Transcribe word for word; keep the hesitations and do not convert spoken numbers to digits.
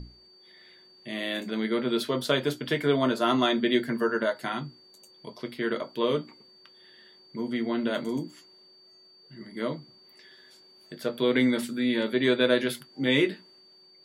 And then we go to this website. This particular one is online video converter dot com. We'll click here to upload. movie one dot move. There we go. It's uploading the, the uh, video that I just made.